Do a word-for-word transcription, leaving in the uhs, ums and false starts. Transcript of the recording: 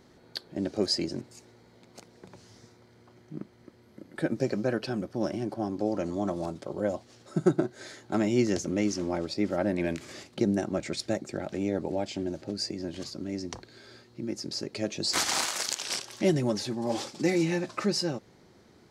in the postseason. Couldn't pick a better time to pull an Anquan Boldin one oh one for real. I mean, he's just an amazing wide receiver. I didn't even give him that much respect throughout the year, but watching him in the postseason is just amazing. He made some sick catches. And they won the Super Bowl. There you have it, Chris L.